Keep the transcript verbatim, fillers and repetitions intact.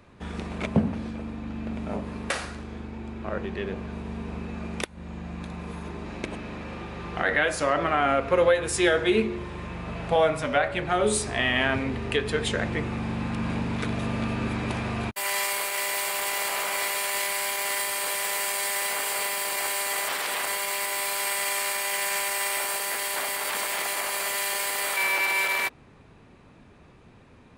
Oh, already did it. Alright guys, so I'm gonna put away the C R V, pull in some vacuum hose, and get to extracting.